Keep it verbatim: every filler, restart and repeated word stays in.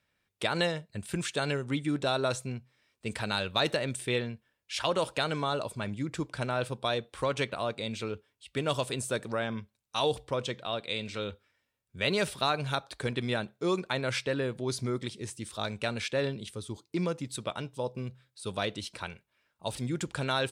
Gerne ein fünf Sterne Review dalassen, den Kanal weiterempfehlen. Schaut auch gerne mal auf meinem YouTube-Kanal vorbei, Project Archangel. Ich bin auch auf Instagram, auch Project Archangel. Wenn ihr Fragen habt, könnt ihr mir an irgendeiner Stelle, wo es möglich ist, die Fragen gerne stellen. Ich versuche immer, die zu beantworten, soweit ich kann. Auf dem YouTube-Kanal